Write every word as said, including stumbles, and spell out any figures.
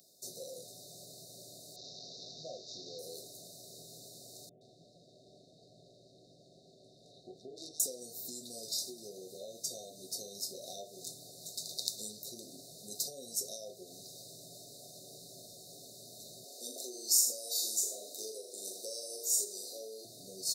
The biggest selling female trio of all time returns the album include returns album includes smashes on Get Up in Your Bag, Silly Hole, No